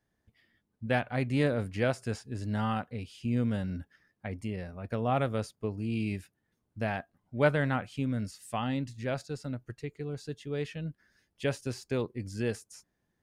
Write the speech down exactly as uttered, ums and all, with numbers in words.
that idea of justice is not a human idea. Like, a lot of us believe that whether or not humans find justice in a particular situation, justice still exists